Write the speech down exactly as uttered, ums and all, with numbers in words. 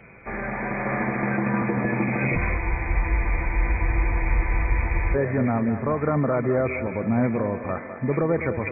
Regionálny program Rádia Slobodná Európa. Dobro večer,